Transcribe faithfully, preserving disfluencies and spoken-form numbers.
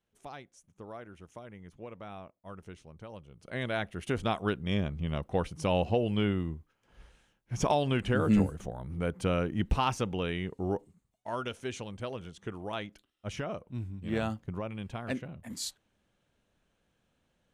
fights that the writers are fighting is what about artificial intelligence and actors too. It's not written in, you know, of course it's all whole new, it's all new territory mm-hmm. for them that uh, you possibly r- artificial intelligence could write a show. Mm-hmm. Yeah. Know, could write an entire and, show. And